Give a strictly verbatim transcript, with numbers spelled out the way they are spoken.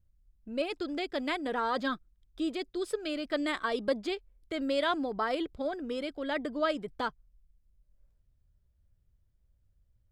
में तुं'दे कन्नै नराज आं की जे तुस मेरे कन्नै आई बज्झे ते मेरा मोबाइल फोन मेरे कोला डगोआई दित्ता।